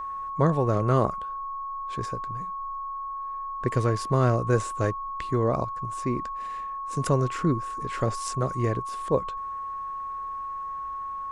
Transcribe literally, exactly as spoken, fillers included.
Marvel thou not, she said to me, because I smile at this thy puerile conceit, since on the truth it trusts not yet its foot.